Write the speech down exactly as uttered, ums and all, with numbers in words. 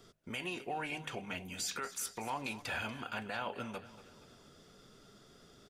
Many Oriental manuscripts belonging to him are now in the